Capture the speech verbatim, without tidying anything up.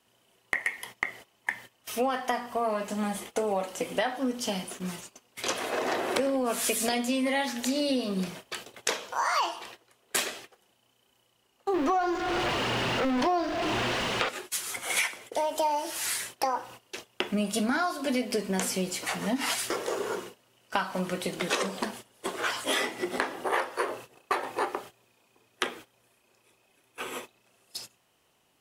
Вот такой вот у нас тортик, да, получается, Настя? Тортик на день рождения. Ой! Бум! Бум! Это что? Микки Маус будет дуть на свечку, да? Как он будет дуть?